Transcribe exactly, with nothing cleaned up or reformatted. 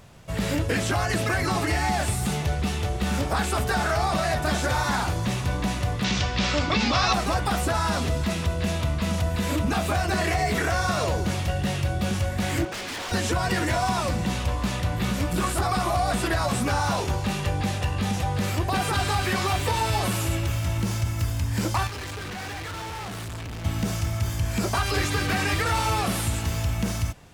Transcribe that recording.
И Джонни спрыгнул вниз аж со второго этажа. Мама, тот пацан на фонаре играл. И Джонни в нем вдруг самого себя узнал. Пацан добил на фуз. Отличный перегруз. Отличный перегруз.